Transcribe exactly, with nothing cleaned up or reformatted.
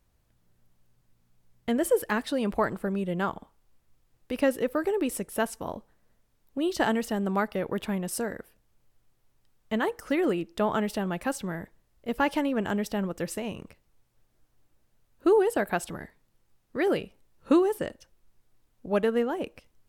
And this is actually important for me to know, because if we're going to be successful, we need to understand the market we're trying to serve. And I clearly don't understand my customer if I can't even understand what they're saying. Who is our customer? Really, who is it? What do they like?